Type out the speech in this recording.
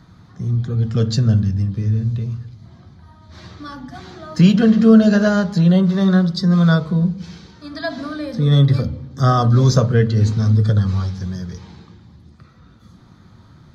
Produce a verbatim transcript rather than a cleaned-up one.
దీంట్లోకి ఇట్లా వచ్చిందండి. దీని పేరేంటి? త్రీ ట్వంటీ టూ అనే కదా, త్రీ నైంటీ నైన్ అని వచ్చింది నాకు. Three ninety five blue separate చేసిన అందుకనేమో అయితే మేబీ.